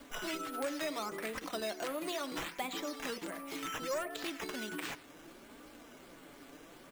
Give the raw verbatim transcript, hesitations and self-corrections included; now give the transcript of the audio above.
Kids Wonder markers color only on special paper. Your kids can